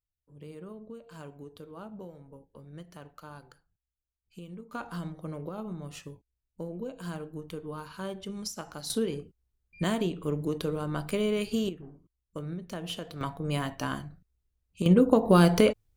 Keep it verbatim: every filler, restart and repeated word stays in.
oreero ogwe aha ruguuto rwa bombo omu mita rukaaga. Hinduka aha mukono gwa bumosho ogwe aha ruguuto rwa Hajji Musa Kasule nari oruguuto rwa Makerere Hiiru omu mita bishatu makumi ataano. Hinduka okwate